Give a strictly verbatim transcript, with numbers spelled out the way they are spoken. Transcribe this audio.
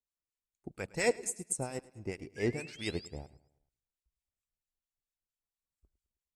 Pubertät ist die Zeit, in der die Eltern schwierig werden.